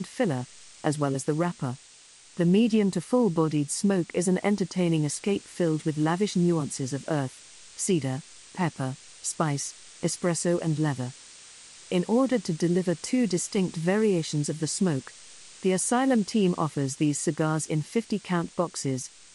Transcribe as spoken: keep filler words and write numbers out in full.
filler, as well as the wrapper. The medium to full-bodied smoke is an entertaining escape filled with lavish nuances of earth, cedar, pepper, spice, espresso and leather. In order to deliver two distinct variations of the smoke, the Asylum team offers these cigars in fifty count boxes,